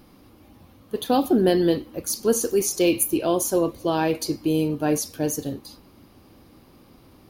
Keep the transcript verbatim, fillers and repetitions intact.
The Twelfth Amendment explicitly states the also apply to being Vice President.